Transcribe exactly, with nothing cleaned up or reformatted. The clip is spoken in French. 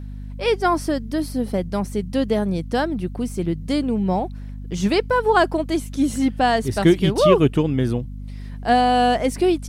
Et dans ce, de ce fait, dans ces deux derniers tomes, du coup, c'est le dénouement. Je vais pas vous raconter ce qui s'y passe. Est-ce parce que, que E T retourne maison euh, Est-ce que E T